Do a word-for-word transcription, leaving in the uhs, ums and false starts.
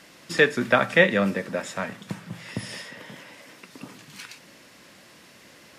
節だけ読んでください。